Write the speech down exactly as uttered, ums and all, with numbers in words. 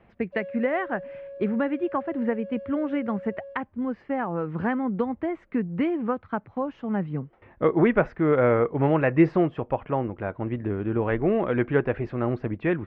spectaculaire. Et vous m'avez dit qu'en fait, vous avez été plongé dans cette atmosphère vraiment dantesque dès votre approche en avion. Euh, oui, parce que euh, au moment de la descente sur Portland, donc la grande ville de, de l'Oregon, le pilote a fait son annonce habituelle. Vous